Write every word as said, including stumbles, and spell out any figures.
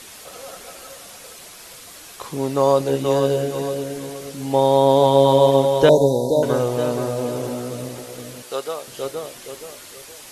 کنانه مادر من. دادا دادا دادا